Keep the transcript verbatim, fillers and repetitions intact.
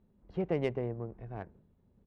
เชี่ยใจเย็นใจเย็นมึงไอ้สัตว์